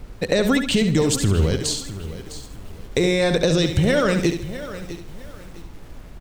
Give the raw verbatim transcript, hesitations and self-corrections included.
Every kid goes through it. And as a parent, it